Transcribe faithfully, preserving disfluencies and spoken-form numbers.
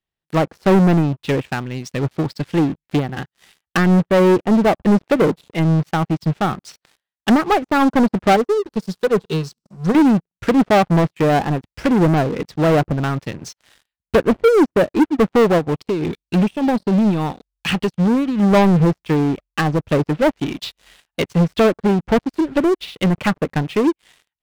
like so many Jewish families, they were forced to flee Vienna, and they ended up in this village in southeastern France. And that might sound kind of surprising, because this village is really pretty far from Austria, and it's pretty remote. It's way up in the mountains. But the thing is that even before World War Two, Le Chambon-sur-Lignon had this really long history as a place of refuge. It's a historically Protestant village in a Catholic country,